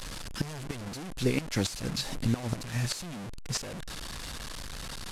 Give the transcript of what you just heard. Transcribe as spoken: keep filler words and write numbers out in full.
"I have been deeply interested in all that I have seen," he said.